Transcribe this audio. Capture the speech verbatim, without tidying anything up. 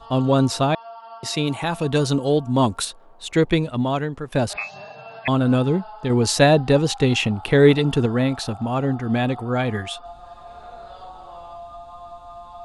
On one side, seen half a dozen old monks stripping a modern professor. On another, there was sad devastation carried into the ranks of modern dramatic writers.